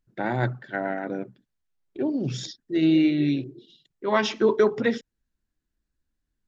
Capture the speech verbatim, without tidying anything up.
Tá, cara. Eu não sei. Eu acho, eu, eu prefiro.